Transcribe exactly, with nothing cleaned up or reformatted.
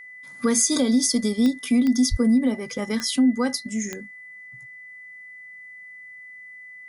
Voici la liste des véhicules disponibles avec la version boîte du jeu.